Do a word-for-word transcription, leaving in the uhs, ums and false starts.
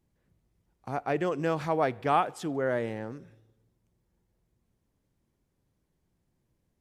I, I don't know how I got to where I am.